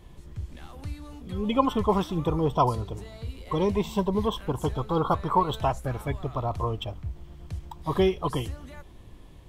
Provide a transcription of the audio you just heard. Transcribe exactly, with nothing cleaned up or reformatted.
Digamos que el cofre intermedio está bueno también. cuarenta y sesenta minutos, perfecto. Todo el Happy Hour está perfecto para aprovechar. Ok, ok.